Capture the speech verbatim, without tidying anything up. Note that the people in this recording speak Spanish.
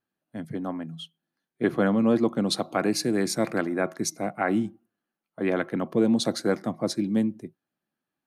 en fenómenos. El fenómeno es lo que nos aparece de esa realidad que está ahí, a la que no podemos acceder tan fácilmente.